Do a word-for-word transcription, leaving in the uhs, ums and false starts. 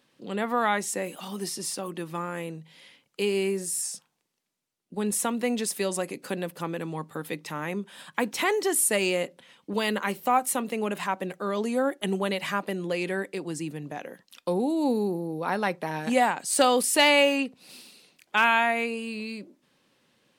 whenever I say, oh, this is so divine, is when something just feels like it couldn't have come at a more perfect time. I tend to say it when I thought something would have happened earlier, and when it happened later, it was even better. Oh, I like that. Yeah. So say I